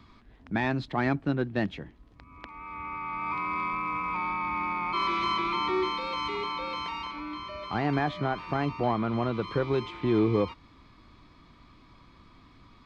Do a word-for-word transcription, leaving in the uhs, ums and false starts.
Man's triumphant adventure. I am astronaut Frank Borman, one of the privileged few who have